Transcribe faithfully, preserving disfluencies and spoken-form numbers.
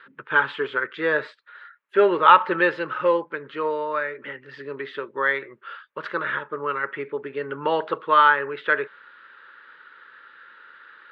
The pastors are just filled with optimism, hope, and joy. Man, this is going to be so great. And what's going to happen when our people begin to multiply and we start to